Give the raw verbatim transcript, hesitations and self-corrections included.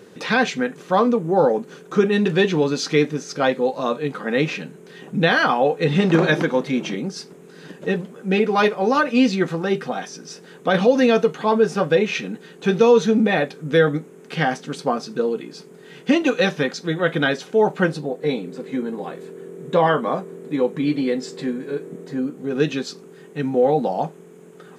detachment from the world could individuals escape the cycle of incarnation. Now, in Hindu ethical teachings, it made life a lot easier for lay classes by holding out the promise of salvation to those who met their caste responsibilities. Hindu ethics recognized four principal aims of human life: dharma, the obedience to uh, to religious and moral law;